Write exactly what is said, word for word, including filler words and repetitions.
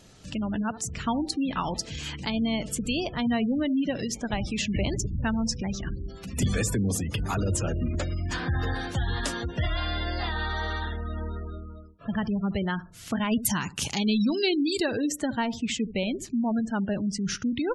genommen habt, Count Me Out. Eine C D einer jungen niederösterreichischen Band. Hören wir uns gleich an. Die beste Musik aller Zeiten. Radio Arabella Freitag. Eine junge niederösterreichische Band, momentan bei uns im Studio.